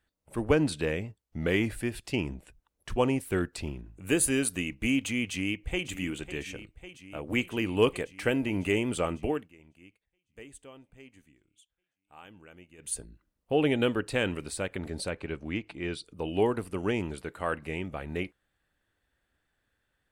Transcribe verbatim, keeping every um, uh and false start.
for Wednesday, May fifteenth, twenty thirteen. This is the B G G Page Views edition, a weekly look at trending games on Board Game Geek based on page views. I'm Remy Gibson. Holding at number ten for the second consecutive week is The Lord of the Rings, the card game by Nate